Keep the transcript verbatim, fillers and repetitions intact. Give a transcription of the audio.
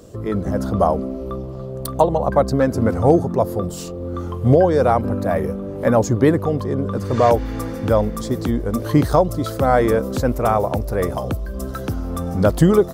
in het gebouw. Allemaal appartementen met hoge plafonds, mooie raampartijen. En als u binnenkomt in het gebouw, dan ziet u een gigantisch fraaie centrale entreehal. Natuurlijk